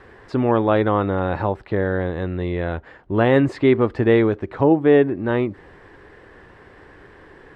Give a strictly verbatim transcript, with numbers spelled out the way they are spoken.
some more light on uh, healthcare and, and the uh, landscape of today with the COVID nineteen.